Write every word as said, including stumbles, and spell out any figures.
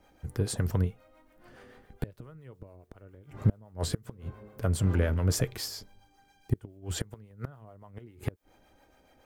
etter symfoni. Beethoven jobbet parallelt med en annen symfoni, den som ble nummer seks. De to symfoniene har mange likheter.